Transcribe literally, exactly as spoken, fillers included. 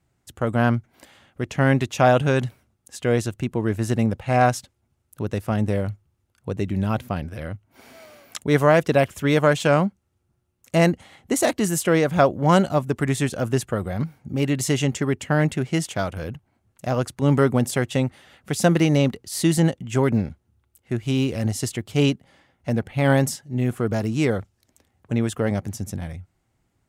This program, Return to Childhood, stories of people revisiting the past, what they find there, what they do not find there. We have arrived at Act Three of our show. And this act is the story of how one of the producers of this program made a decision to return to his childhood. Alex Blumberg went searching for somebody named Susan Jordan, who he and his sister Kate and their parents knew for about a year when he was growing up in Cincinnati.